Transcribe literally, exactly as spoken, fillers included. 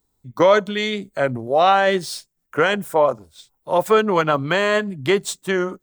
godly and wise grandfathers. Often when a man gets to